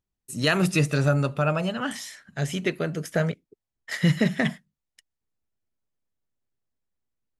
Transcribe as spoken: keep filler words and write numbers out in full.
Ya me estoy estresando para mañana más. Así te cuento que está mi...